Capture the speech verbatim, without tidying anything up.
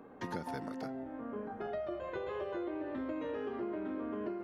θέματα.